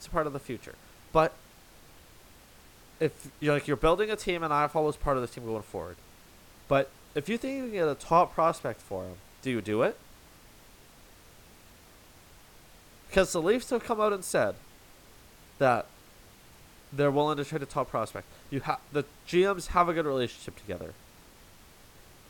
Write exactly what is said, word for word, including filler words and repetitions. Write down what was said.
It's a part of the future. But if you're like you're building a team, and Iafallo is part of this team going forward. But if you think you can get a top prospect for him, do you do it? Because the Leafs have come out and said that they're willing to trade a top prospect. You have the G Ms have a good relationship together.